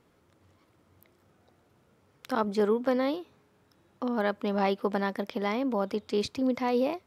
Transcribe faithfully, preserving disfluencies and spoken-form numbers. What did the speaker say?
तो आप ज़रूर बनाएं और अपने भाई को बनाकर खिलाएं। बहुत ही टेस्टी मिठाई है।